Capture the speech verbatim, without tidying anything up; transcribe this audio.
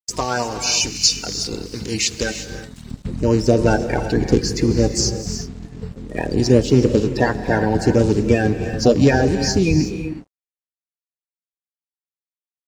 style shoots. I was an impatient death. He always does that after he takes two hits. And he's going to change up his attack pattern once he does it again. So yeah, you've seen